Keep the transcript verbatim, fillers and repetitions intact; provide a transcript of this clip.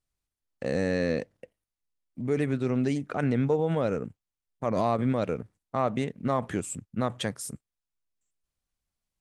Ee, Böyle bir durumda ilk annemi babamı ararım. Pardon, abimi ararım. Abi, ne yapıyorsun? Ne yapacaksın?